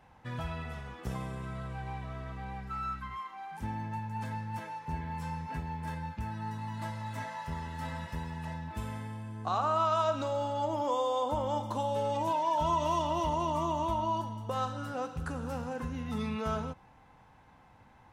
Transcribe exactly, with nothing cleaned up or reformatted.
あの子ばかりが